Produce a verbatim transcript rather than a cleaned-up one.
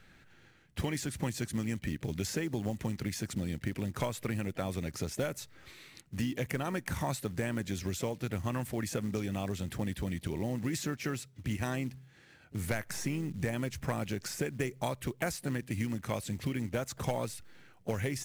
twenty-six point six million people, disabled one point three six million people, and cost three hundred thousand excess deaths. The economic cost of damages resulted in one hundred forty-seven billion dollars in twenty twenty-two alone. Researchers behind vaccine damage projects said they ought to estimate the human costs, including deaths caused or haste